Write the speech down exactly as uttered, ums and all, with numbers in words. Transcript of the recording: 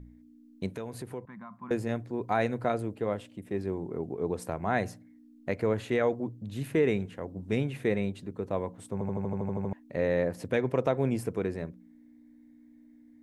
Então, se for pegar, por exemplo, aí no caso o que eu acho que fez eu, eu, eu gostar mais é que eu achei algo diferente, algo bem diferente do que eu tava acostumado. É, você pega o protagonista, por exemplo.